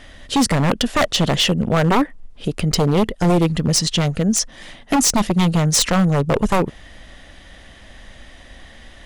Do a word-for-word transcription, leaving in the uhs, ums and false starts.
"He's gone out to fetch it, I shouldn't wonder," he continued, alluding to Missus Jenkins, and sniffing again strongly, but without